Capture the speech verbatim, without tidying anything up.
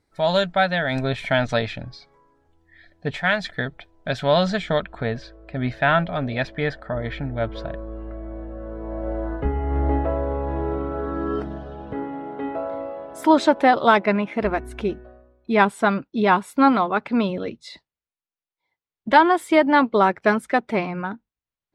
followed by their English translations. The transcript, as well as a short quiz, can be found on the S B S Croatian website. Slušate Lagani hrvatski. Ja sam Jasna Novak Milić. Danas jedna blagdanska tema.